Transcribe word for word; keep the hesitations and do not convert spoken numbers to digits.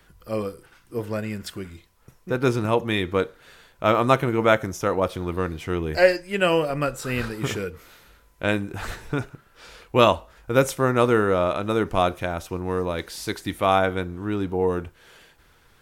of, of Lenny and Squiggy. That doesn't help me, but I'm not going to go back and start watching Laverne and Shirley. I, you know, I'm not saying that you should. And, well, that's for another uh, another podcast when we're like sixty-five and really bored.